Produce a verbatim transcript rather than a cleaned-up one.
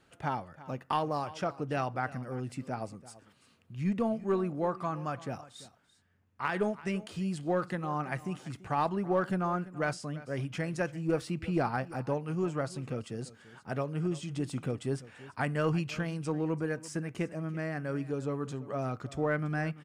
power, like a la Chuck Liddell back in the early two thousands. You don't really work on much else. I don't think he's working on, I think he's probably working on wrestling. Right? He trains at the U F C P I. I don't know who his wrestling coach is. I don't know who his jiu-jitsu coach is. I know he trains a little bit at Syndicate M M A. I know he goes over to uh, Couture M M A.